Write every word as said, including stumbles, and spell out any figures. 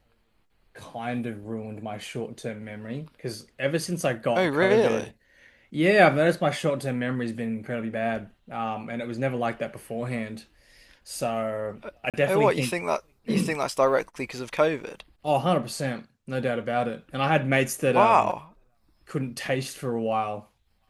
kind of ruined my short-term memory because ever since I got Oh, COVID, really? yeah, I've noticed my short-term memory's been incredibly bad. Um, and it was never like that beforehand. So I Oh, definitely what, you think, think that you think that's directly because of COVID? oh, one hundred percent, no doubt about it. And I had mates that um Wow. couldn't taste for a while.